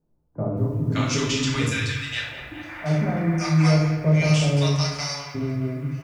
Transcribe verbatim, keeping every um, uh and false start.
Că am și reușit ce mai înțelegem din el. Acum, eu aș ataca